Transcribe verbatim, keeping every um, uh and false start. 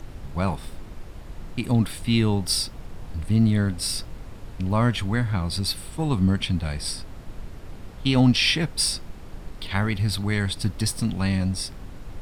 wealth. He owned fields and vineyards and large warehouses full of merchandise. He owned ships, carried his wares to distant lands,